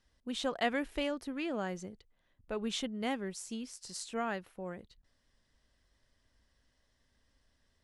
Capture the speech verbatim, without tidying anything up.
we shall ever fail to realize it, but we should never cease to strive for it.